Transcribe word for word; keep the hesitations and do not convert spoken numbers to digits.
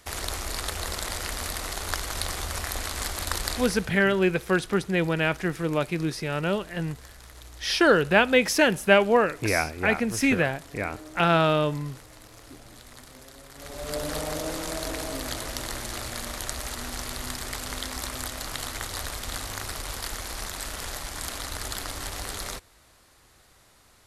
was apparently the first person they went after for Lucky Luciano, and sure, that makes sense. That works. Yeah, yeah I can see sure. that. Yeah. Um,